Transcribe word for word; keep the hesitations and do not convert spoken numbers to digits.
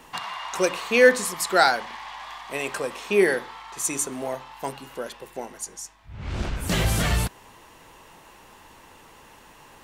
Click here to subscribe, and then click here to see some more Funky Fresh performances.